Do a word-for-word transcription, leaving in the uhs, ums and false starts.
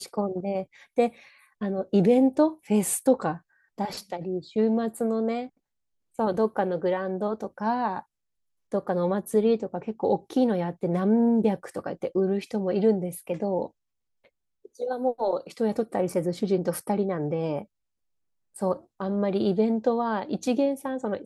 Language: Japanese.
ち込んで、で、あの、イベント、フェスとか出したり、週末のね、そう、どっかのグラウンドとか、どっかのお祭りとか結構大きいのやって何百とか言って売る人もいるんですけど、うちはもう人雇ったりせず主人と二人なんで、そう、あんまりイベントは一元さん、その